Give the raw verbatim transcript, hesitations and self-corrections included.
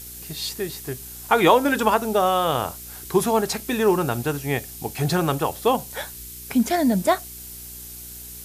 이렇게 시들시들. 아, 연애를 좀 하든가. 도서관에 책 빌리러 오는 남자들 중에 뭐 괜찮은 남자 없어? 괜찮은 남자?